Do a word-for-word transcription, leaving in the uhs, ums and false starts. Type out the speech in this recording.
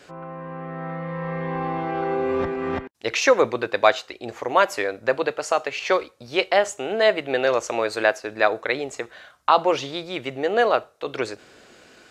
Якщо ви будете бачити інформацію, де буде писати, що ЄС не відмінила самоізоляцію для українців, або ж її відмінила, то, друзі,